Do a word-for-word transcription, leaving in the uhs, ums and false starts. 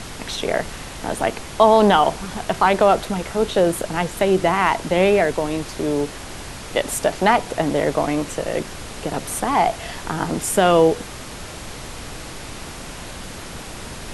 next year. And I was like, oh no, if I go up to my coaches and I say that, they are going to get stiff-necked and they're going to get upset. Um, so